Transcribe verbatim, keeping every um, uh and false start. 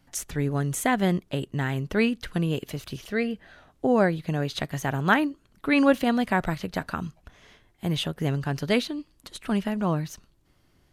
It's three one seven, eight nine three, two eight five three, or you can always check us out online, greenwood family chiropractic dot com. Initial exam and consultation, just twenty-five dollars.